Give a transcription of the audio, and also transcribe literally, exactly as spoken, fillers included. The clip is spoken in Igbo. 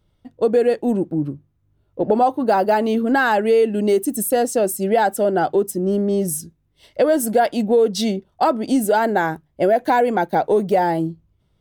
obere urukpuru. Okpomọkụ ga-aga n'ihu na-arị elu n'etiti Celsius iri atọ na otu n'ime izu. Ewezuga igwe ojii, ọ bụ izu a na-enwekarị maka oge anyị.